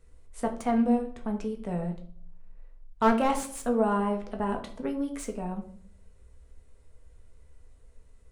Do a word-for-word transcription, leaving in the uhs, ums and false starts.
September twenty-third. Our guests arrived about three weeks ago.